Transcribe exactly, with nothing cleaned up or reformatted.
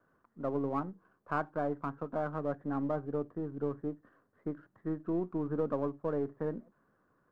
Double one. Third prize পাঁচশো টাকা দশটি number zero three zero six six three two two zero double four eight seven.